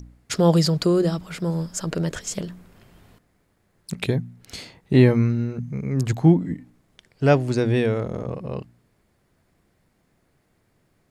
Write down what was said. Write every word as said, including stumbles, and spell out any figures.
rapprochements horizontaux, des rapprochements, c'est un peu matriciel. Ok. Et euh, du coup, là, vous avez euh,